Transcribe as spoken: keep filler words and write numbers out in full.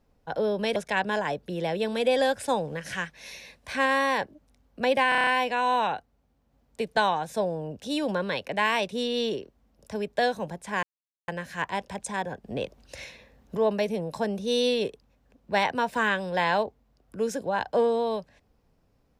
เออไม่โพสการ์ดมาหลายปีแล้วยังไม่ได้เลิกส่งนะคะถ้าไม่ได้ก็ติดต่อส่งที่อยู่มาใหม่ก็ได้ที่ Twitter ของพัชชานะคะแอท พัชชา ดอท เน็ต รวมไปถึงคนที่แวะมาฟังแล้วรู้สึกว่าเออ